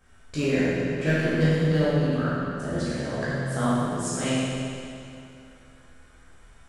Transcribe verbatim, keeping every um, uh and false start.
Dear, drunken infidel weeper, said Mister Milligan, softly with dismay.